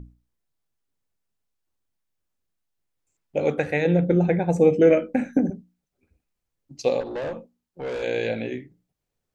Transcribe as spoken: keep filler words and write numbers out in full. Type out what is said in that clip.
لو تخيلنا كل حاجة حصلت لنا. إن شاء الله. ويعني